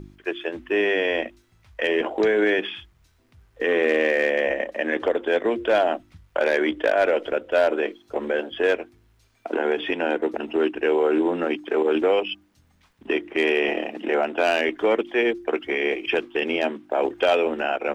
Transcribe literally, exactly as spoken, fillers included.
presenté el jueves eh, en el corte de ruta para evitar o tratar de convencer a los vecinos de Rocantudo y Trébol uno y Trébol dos de que levantaran el corte porque ya tenían pautado una reunión